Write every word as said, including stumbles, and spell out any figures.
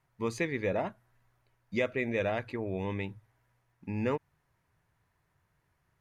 Você viverá? e aprenderá que o homem não